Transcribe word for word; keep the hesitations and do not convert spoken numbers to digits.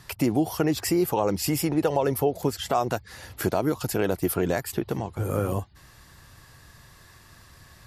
bewegte Woche war. Vor allem Sie sind wieder mal im Fokus gestanden. Für das wirken Sie relativ relaxed heute Morgen. Ja, ja.